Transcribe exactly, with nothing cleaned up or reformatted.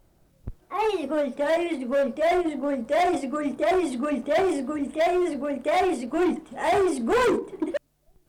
Esgult, esgult, esgult, esgult, esgult, esgult, esgult, esgult, esgult, esgult.